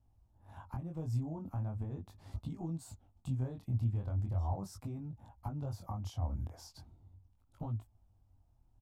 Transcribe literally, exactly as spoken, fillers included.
Eine Version einer Welt, die uns die Welt, in die wir dann wieder rausgehen, anders anschauen lässt. Und